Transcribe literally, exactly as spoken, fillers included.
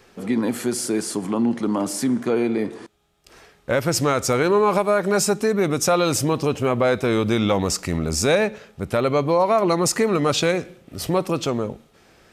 להפגין אפס סובלנות למעשים כאלה. אפס מעצרים, אמר חבר הכנסת טיבי. בצלאל סמוטריץ' מהבית היהודי לא מסכים לזה, וטלב אבו עראר לא מסכים למה שסמוטריץ' אומר.